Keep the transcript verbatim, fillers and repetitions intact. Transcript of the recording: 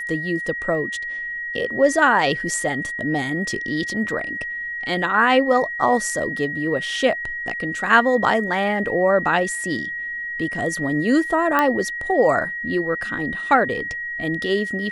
the youth approached. "It was I who sent the men to eat and drink, and I will also give you a ship that can travel by land or by sea, because when you thought I was poor, you were kind-hearted and gave me